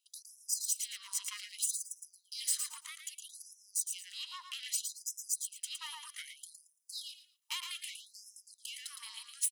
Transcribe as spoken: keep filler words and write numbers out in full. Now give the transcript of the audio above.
Stile musicale versivo. Il suo potente di il remo e la si. Il diva ai poteri. N K. Il tuo nell'industria.